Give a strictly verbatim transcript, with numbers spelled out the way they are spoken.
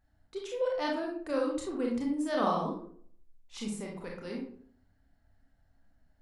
"Did you ever go to Winton's at all?" she said quickly.